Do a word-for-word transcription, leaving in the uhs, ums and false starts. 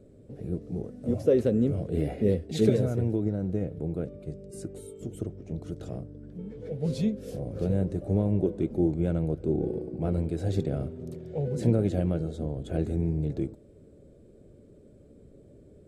뭐 육사 이사님? 어, 예. 예. 시켜서 하는 거긴 한데 뭔가 이렇게 쑥, 쑥스럽고 좀 그렇다. 어, 뭐지? 어, 너네한테 고마운 것도 있고 미안한 것도 많은 게 사실이야. 어, 생각이 잘 맞아서 잘 되는 일도 있고.